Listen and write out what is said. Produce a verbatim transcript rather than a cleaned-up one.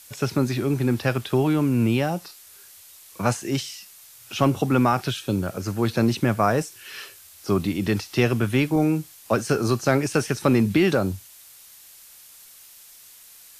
dass man sich irgendwie einem Territorium nähert, was ich schon problematisch finde. Also wo ich dann nicht mehr weiß, so die identitäre Bewegung, ist das, sozusagen ist das jetzt von den Bildern